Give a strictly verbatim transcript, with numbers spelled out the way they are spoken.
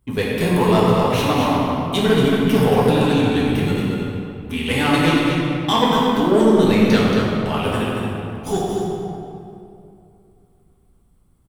വെക്കാൻ കൊള്ളാത്ത ഭക്ഷണമാണ് ഇവിടെ മിക്ക ഹോട്ടലുകളിലും ലഭിക്കുന്നത്. വിലയാണെങ്കിൽ അവർക്ക് തോന്നുന്ന റേറ്റാണ് പലതിനും.